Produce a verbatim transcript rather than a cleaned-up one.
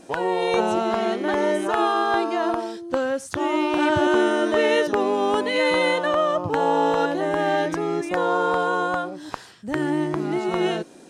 waiting Messiah, the sleeper is born in a pocket star. Then